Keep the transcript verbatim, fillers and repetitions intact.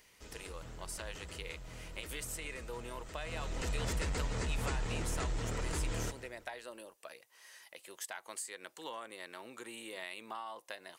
interior, ou seja, que é, em vez de saírem da União Europeia, alguns deles tentam evadir-se a alguns princípios fundamentais da União Europeia. Aquilo que está a acontecer na Polónia, na Hungria, em Malta, na